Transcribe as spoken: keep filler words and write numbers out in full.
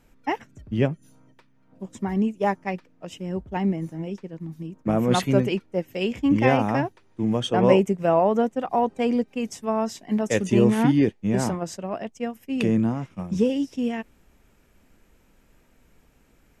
Echt? Ja. Volgens mij niet. Ja, kijk, als je heel klein bent, dan weet je dat nog niet. Maar, maar vanaf dat ik tv ging ja, kijken, toen was er dan wel... weet ik wel al dat er al Telekids was en dat R T L soort dingen. R T L vier, ja. Dus dan was er al R T L vier. Kun je nagaan. Jeetje, ja.